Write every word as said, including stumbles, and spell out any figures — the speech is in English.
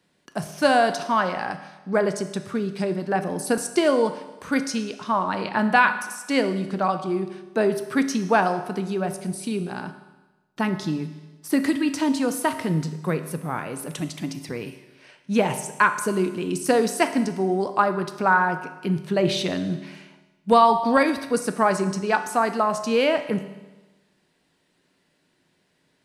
a third higher relative to pre-COVID levels. So still pretty high, and that still, you could argue, bodes pretty well for the U S consumer. Thank you. So could we turn to your second great surprise of twenty twenty-three? Yes, absolutely. So second of all, I would flag inflation. While growth was surprising to the upside last year,